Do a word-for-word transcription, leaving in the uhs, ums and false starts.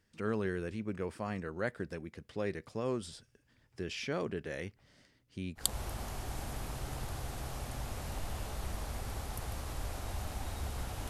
earlier that he would go find a record that we could play to close this show today. He